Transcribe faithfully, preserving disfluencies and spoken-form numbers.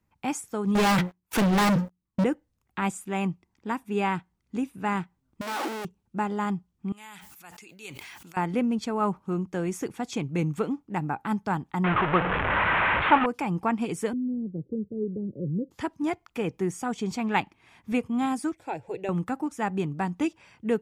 Estonia, Phần Lan, Đức, Iceland, Latvia, Litva, Na Uy, Ba Lan, Nga và Thụy Điển và Liên minh châu Âu hướng tới sự phát triển bền vững, đảm bảo an toàn an ninh khu vực. Trong bối cảnh quan hệ giữa Nga và phương Tây đang ở mức thấp nhất kể từ sau chiến tranh lạnh, việc Nga rút khỏi Hội đồng các quốc gia biển Baltic được